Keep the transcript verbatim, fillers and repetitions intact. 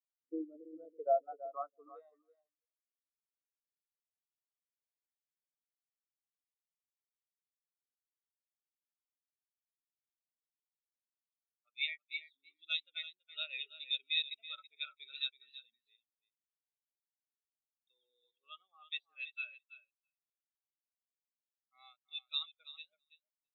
केदारनाथ की बात सुन रहे हैं। अभी एटलीस्ट जून जुलाई तक ऐसे खुला रहेगा, गर्मी रहती थी, बर्फ वगैरह पिघल जाती है, तो थोड़ा ना वहाँ पे ऐसा रहता है। हाँ तो एक काम करते हैं,